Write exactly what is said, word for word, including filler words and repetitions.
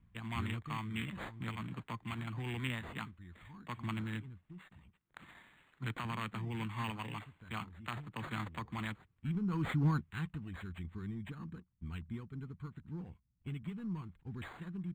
Ja Mani, joka on mies, jolla on niin Stockmanni on hullu mies ja Stockmanni myy, myy tavaroita hullun halvalla. Ja tästä tosiaan Stockmanni... Even those who aren't actively searching for a new job but might be open to the perfect role. In a given month, over seventy